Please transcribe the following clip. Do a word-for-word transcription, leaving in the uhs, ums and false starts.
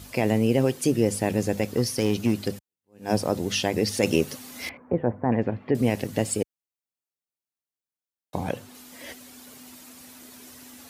ellenére, hogy civil szervezetek össze is gyűjtötték volna az adósság összegét. És aztán ez a több nyelvet beszél hal.